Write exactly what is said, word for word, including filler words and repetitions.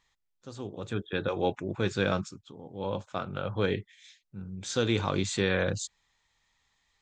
但是我就觉得我不会这样子做，我反而会嗯设立好一些。